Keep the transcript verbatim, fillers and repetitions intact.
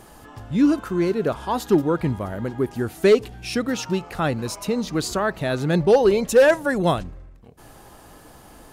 You have created a hostile work environment with your fake, sugar-sweet kindness tinged with sarcasm and bullying to everyone.